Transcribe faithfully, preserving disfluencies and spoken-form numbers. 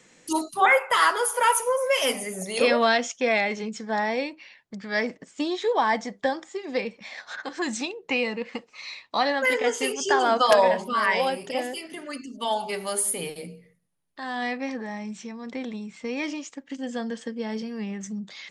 suportar nos próximos meses, Eu viu? acho que é, a gente vai a gente vai se enjoar de tanto se ver o dia inteiro. Olha no Mas no aplicativo, tá lá sentido uma bom, programação vai, que é outra. sempre muito bom ver você. Ah, é verdade, é uma delícia. E a gente tá precisando dessa viagem mesmo.